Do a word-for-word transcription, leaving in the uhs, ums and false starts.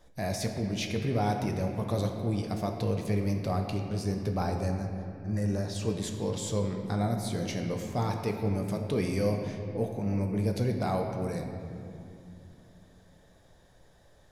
eh, sia pubblici che privati, ed è un qualcosa a cui ha fatto riferimento anche il presidente Biden nel suo discorso alla nazione, dicendo fate come ho fatto io, o con un'obbligatorietà oppure